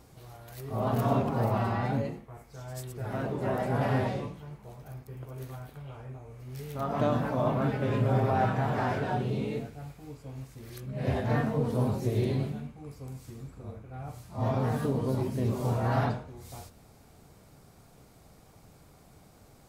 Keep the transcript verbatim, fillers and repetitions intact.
ขอน้อมถวายปัจจัยปัจจัยให้ทั้งของอันเป็นบริวารทั้งหลายเหล่านี้ทั้งของอันเป็นบริวารทั้งหลายเหล่านี้ท่านผู้ทรงศีลแด่ท่านผู้ทรงศีลท่านผู้ทรงศีลโปรดรับขอท่านผู้ทรงศีลโปรดรับ